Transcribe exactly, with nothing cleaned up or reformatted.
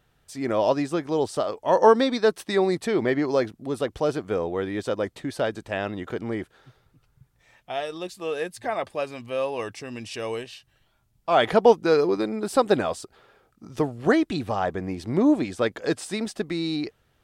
you know, all these like little, or or maybe that's the only two. Maybe it was like was like Pleasantville, where you just had like two sides of town and you couldn't leave. Uh, it looks, it's kind of Pleasantville or Truman Show-ish. All right, couple of the, well, then something else. The rapey vibe in these movies, like it seems to be